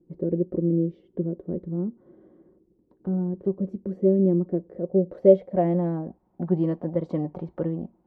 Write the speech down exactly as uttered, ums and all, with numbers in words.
история да промениш това, това и това. А, това, което си посел, няма как. Ако го посееш края на годината, да речем на тридесет и първи